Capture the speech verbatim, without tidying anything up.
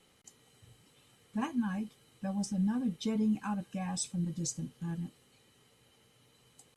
That night, there was another jetting out of gas from the distant planet.